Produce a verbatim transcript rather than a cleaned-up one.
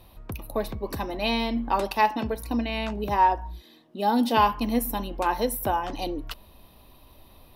Of course, people coming in, all the cast members coming in. We have young Jock and his son. He brought his son, and